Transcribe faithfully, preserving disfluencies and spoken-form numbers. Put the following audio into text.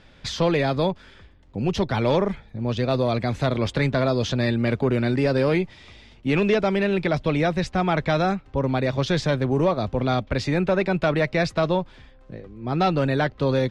soleado, con mucho calor. Hemos llegado a alcanzar los treinta grados en el Mercurio en el día de hoy. Y en un día también en el que la actualidad está marcada por María José Sáez de Buruaga, por la presidenta de Cantabria, que ha estado eh, mandando en el acto de